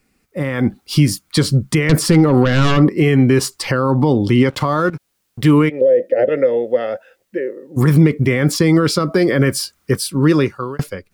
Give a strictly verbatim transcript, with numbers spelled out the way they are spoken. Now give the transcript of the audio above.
And he's just dancing around in this terrible leotard, doing like, I don't know, uh, rhythmic dancing or something. And it's it's really horrific.